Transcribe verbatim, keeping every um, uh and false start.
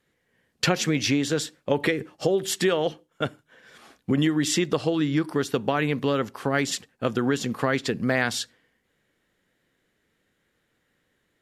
Touch me, Jesus. Okay, hold still. When you receive the Holy Eucharist, the body and blood of Christ, of the risen Christ at Mass,